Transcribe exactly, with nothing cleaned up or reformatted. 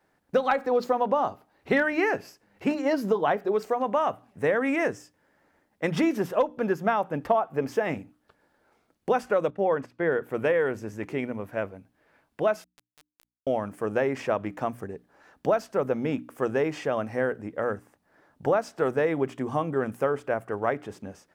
The life that was from above. Here he is. He is the life that was from above. There he is. And Jesus opened his mouth and taught them, saying, Blessed are the poor in spirit, for theirs is the kingdom of heaven. Blessed are the mourn, for they shall be comforted. Blessed are the meek, for they shall inherit the earth. Blessed are they which do hunger and thirst after righteousness,